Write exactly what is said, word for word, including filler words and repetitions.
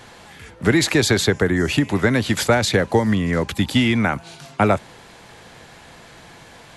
Βρίσκεσαι σε περιοχή που δεν έχει φτάσει ακόμη η οπτική ίνα, αλλά